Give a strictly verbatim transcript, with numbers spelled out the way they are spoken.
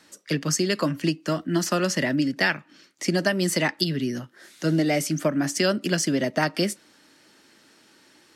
El posible conflicto no solo será militar, sino también será híbrido, donde la desinformación y los ciberataques